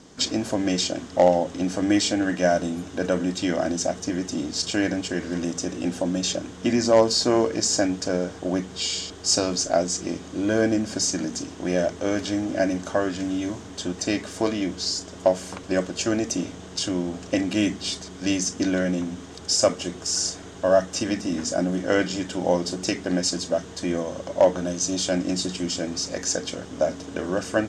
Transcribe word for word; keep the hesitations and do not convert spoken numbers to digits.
information or information regarding the W T O and its activities, trade and trade related information. It is also a center which serves as a learning facility. We are urging and encouraging you to take full use of the opportunity to engage these e-learning subjects or activities, and we urge you to also take the message back to your organization, institutions, et cetera, that the reference